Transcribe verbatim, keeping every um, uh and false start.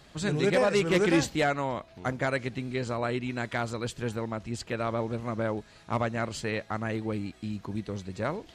Senti, què va dir que Cristiano, encara que tingués a l'Airina a casa a les tres del matí, es quedava al Bernabéu a banyar-se en aigua i, i cubitos de gel?